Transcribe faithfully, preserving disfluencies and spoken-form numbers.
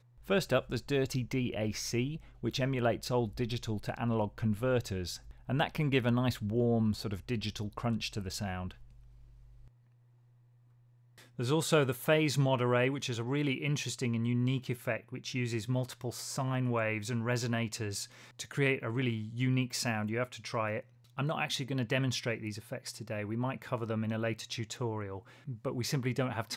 First up, there's Dirty D A C, which emulates old digital to analog converters, and that can give a nice warm sort of digital crunch to the sound. There's also the Phase Mod Array, which is a really interesting and unique effect which uses multiple sine waves and resonators to create a really unique sound. You have to try it. I'm not actually going to demonstrate these effects today. We might cover them in a later tutorial, but we simply don't have